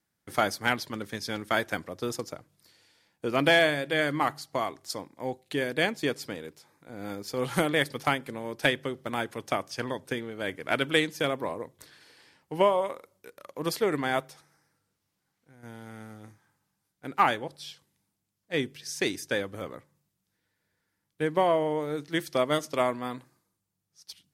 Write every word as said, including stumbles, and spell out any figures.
färg som helst, men det finns ju en färgtemperatur så att säga. Utan det, det är max på allt. Som, och eh, det är inte så jättesmidigt. Eh, så jag har lekt med tanken att tejpa upp en iPod Touch eller någonting vid väggen. Eh, det blir inte så jävla bra då. Och, vad, och då slog det mig att eh, en iWatch är ju precis det jag behöver. Det är bara att lyfta vänsterarmen,